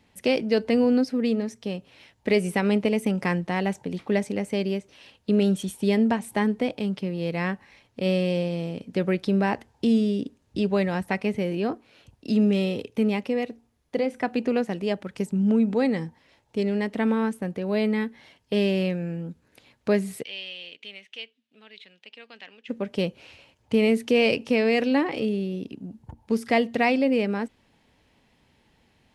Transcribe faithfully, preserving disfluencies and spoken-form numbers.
Es que yo tengo unos sobrinos que precisamente les encanta las películas y las series y me insistían bastante en que viera eh, The Breaking Bad y, y bueno, hasta que se dio y me tenía que ver tres capítulos al día porque es muy buena, tiene una trama bastante buena, em, pues eh, tienes que, mejor dicho, no te quiero contar mucho porque tienes que, que verla y busca el tráiler y demás.